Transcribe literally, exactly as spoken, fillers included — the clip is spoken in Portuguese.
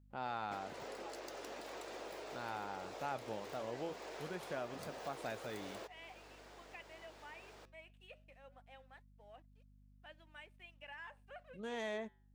Ah. Ah, tá bom, tá bom. Vou, vou deixar, vou deixar passar essa aí. É, e o Cadeira é o mais, meio que é o mais forte, mas o mais sem graça. Né?